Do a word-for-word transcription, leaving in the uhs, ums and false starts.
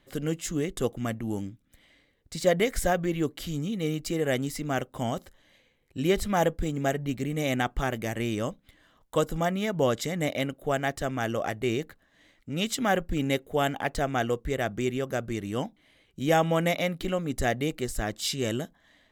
nochwe tok maduong'. Tich adek saa abiriyo okinyi ne nitiere ranyisi mar koth. Liet mar piny mar digri ne en apar gariyo. Koth manie boche ne en kwan atamalo adek. Ng'ich mar pi ne kwan atamalo piero abiriyo gabiriyo. Yamo ne en kilomita adek e saa achiel.